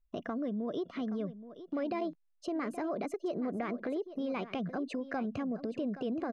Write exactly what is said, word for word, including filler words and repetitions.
sẽ có người mua ít hay nhiều. Mới đây, trên mạng xã hội đã xuất hiện một đoạn clip ghi lại cảnh ông chú cầm theo một túi tiền tiến vào